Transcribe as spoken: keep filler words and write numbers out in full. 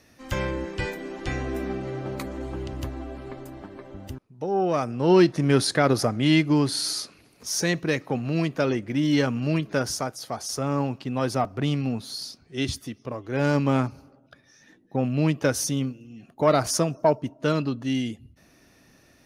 Boa noite, meus caros amigos. Sempre é com muita alegria, muita satisfação que nós abrimos este programa, com muito assim, coração palpitando de